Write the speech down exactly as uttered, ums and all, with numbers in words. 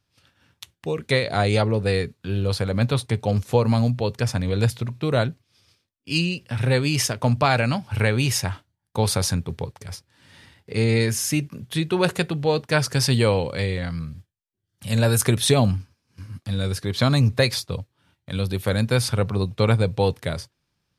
porque ahí hablo de los elementos que conforman un podcast a nivel de estructural y revisa, compara, ¿no? Revisa cosas en tu podcast. Eh, si, si tú ves que tu podcast, qué sé yo, eh, en la descripción, en la descripción en texto, en los diferentes reproductores de podcast,